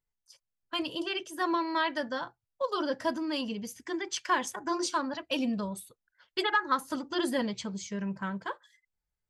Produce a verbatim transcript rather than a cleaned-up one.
Hani ileriki zamanlarda da olur da kadınla ilgili bir sıkıntı çıkarsa danışanlarım elimde olsun. Bir de ben hastalıklar üzerine çalışıyorum kanka.